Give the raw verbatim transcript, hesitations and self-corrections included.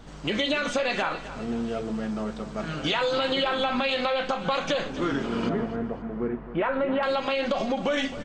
ñu ngi ñaan Sénégal yàlla nañu yàlla may nawet ab barke yàlla nañu yàlla may ndox mu bëri yàlla nañu yàlla may ndox mu bëri